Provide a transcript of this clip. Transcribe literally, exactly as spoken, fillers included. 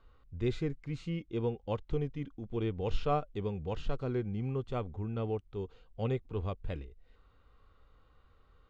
দেশের কৃষি এবং অর্থনীতির উপরে বর্ষা এবং বর্ষাকালের নিম্নচাপ ঘূর্ণাবর্ত অনেক প্রভাব ফেলে